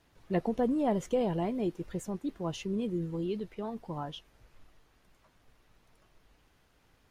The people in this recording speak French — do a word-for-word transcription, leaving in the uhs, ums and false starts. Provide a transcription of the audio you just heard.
La compagnie Alaska Airlines a été pressentie pour acheminer des ouvriers depuis Anchorage.